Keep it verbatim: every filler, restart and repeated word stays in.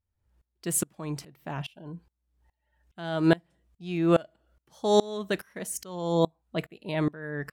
disappointed fashion. Um, you pull the crystal, like the amber